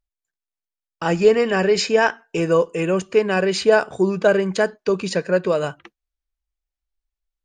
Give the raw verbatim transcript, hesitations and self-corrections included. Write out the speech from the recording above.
Aienen harresia edo Erosten harresia judutarrentzat toki sakratua da.